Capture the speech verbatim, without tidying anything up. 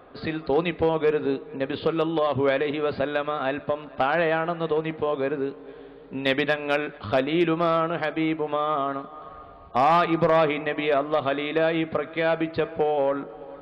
സിൽ തോന്നിപ്പോകരുത്. നബി സല്ലല്ലാഹു അലൈഹി വസല്ലമ അല്പം താഴെയാണെന്ന് തോന്നിപ്പോകരുത്. നബി തങ്ങൾ ഖലീലുമാണ്, ഹബീബുമാണ്. ആ ഇബ്രാഹിം നബിയെ അല്ലാഹു ഖലീലായി പ്രഖ്യാപിച്ചപ്പോൾ